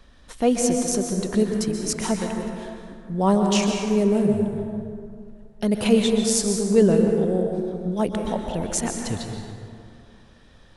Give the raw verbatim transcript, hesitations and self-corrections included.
The face of the southern declivity was covered with wild shrubbery alone, an occasional silver willow or white poplar excepted.